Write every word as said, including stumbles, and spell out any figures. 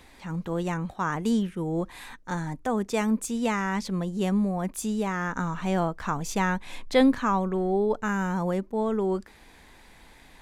常多样化，例如呃豆浆机呀、啊、什么研磨机呀、啊、啊，还有烤箱、蒸烤炉啊、微波炉。